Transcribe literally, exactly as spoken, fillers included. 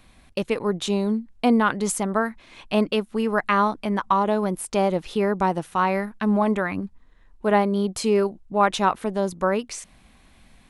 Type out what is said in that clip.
If it were June and not December, and if we were out in the auto instead of here by the fire, I'm wondering, would I need to watch out for those brakes?